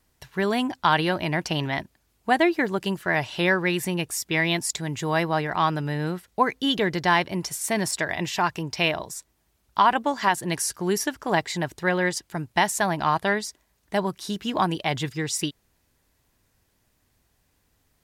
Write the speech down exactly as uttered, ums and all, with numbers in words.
Thrilling audio entertainment. Whether you're looking for a hair-raising experience to enjoy while you're on the move or eager to dive into sinister and shocking tales, Audible has an exclusive collection of thrillers from best-selling authors that will keep you on the edge of your seat.